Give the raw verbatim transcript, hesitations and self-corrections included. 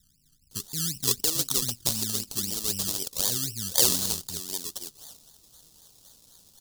The immigrant community, community, community, community, community.